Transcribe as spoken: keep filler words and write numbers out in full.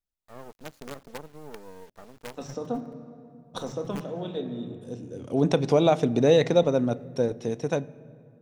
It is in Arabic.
اه وفي نفس الوقت برضو آه، اتعلمت واخد. خاصة خاصة في أول ال... ال... وأنت بتولع في البداية كده، بدل ما ت- ت- تتعب